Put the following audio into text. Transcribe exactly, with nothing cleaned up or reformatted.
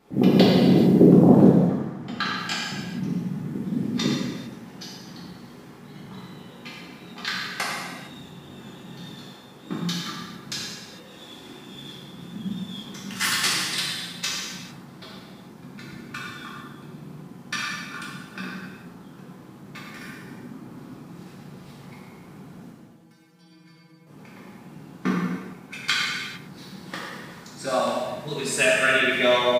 So we'll be set, ready to go.